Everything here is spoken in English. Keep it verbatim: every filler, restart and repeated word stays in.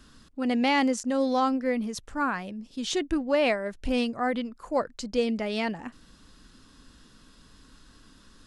When a man is no longer in his prime, he should beware of paying ardent court to Dame Diana.